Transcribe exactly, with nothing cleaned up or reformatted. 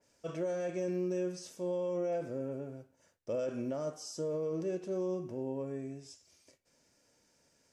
The dragon lives forever, but not so little boys.